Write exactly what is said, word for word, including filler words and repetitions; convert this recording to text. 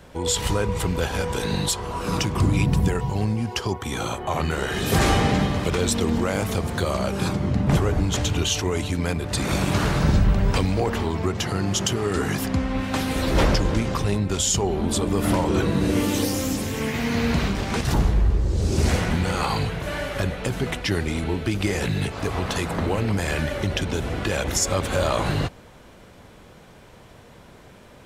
fled from the heavens to create their own utopia on Earth. But as the wrath of God threatens to destroy humanity, a mortal returns to Earth to reclaim the souls of the fallen. Now, an epic journey will begin that will take one man into the depths of hell.